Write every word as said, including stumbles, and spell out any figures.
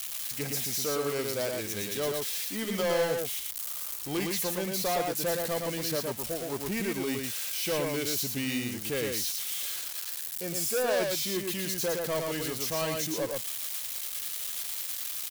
against conservatives, that is a joke. Even though leaks from inside the tech companies have repeatedly shown this to be the case. Instead, she accused tech companies of trying to